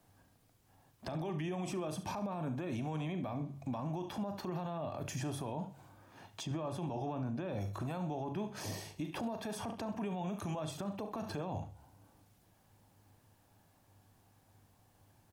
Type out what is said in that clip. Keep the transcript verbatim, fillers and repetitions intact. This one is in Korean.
단골 미용실 와서 파마하는데 이모님이 망, 망고 토마토를 하나 주셔서 집에 와서 먹어봤는데 그냥 먹어도 이 토마토에 설탕 뿌려 먹는 그 맛이랑 똑같아요.